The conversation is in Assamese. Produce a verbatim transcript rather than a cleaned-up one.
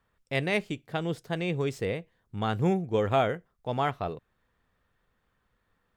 এনে শিক্ষানুষ্ঠানেই হৈছে মানুহ গঢ়াৰ কমাৰশাল